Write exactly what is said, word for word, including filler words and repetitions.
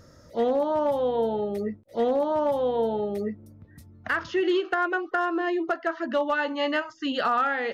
Oh, oh. Actually, tamang-tama yung pagkakagawa niya ng C R.